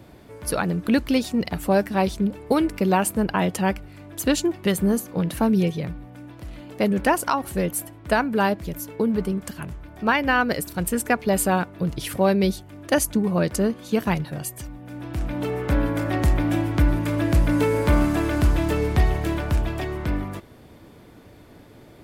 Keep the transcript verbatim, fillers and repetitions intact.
zu einem glücklichen, erfolgreichen und gelassenen Alltag zwischen Business und Familie. Wenn du das auch willst, dann bleib jetzt unbedingt dran. Mein Name ist Franziska Plesser und ich freue mich, dass du heute hier reinhörst.